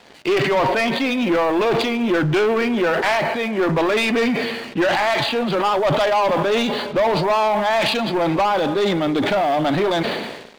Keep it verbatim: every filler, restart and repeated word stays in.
If you're thinking, you're looking, you're doing, you're acting, you're believing, your actions are not what they ought to be, those wrong actions will invite a demon to come, and he'll,